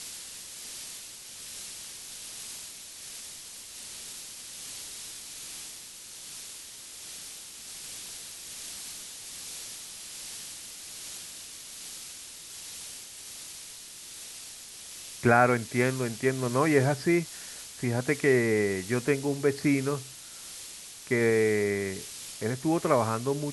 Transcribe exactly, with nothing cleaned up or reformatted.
Claro, entiendo, entiendo, ¿no? Y es así. Fíjate que yo tengo un vecino que él estuvo trabajando mucho